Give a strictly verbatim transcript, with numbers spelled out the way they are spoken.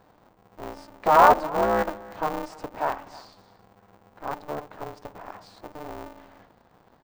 is God's word comes to pass. God's word comes to pass. And